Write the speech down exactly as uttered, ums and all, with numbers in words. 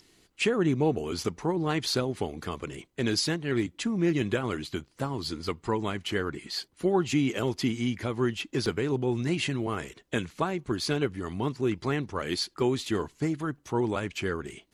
Charity Mobile is the pro-life cell phone company and has sent nearly two million dollars to thousands of pro-life charities. four G L T E coverage is available nationwide, and five percent of your monthly plan price goes to your favorite pro-life charity.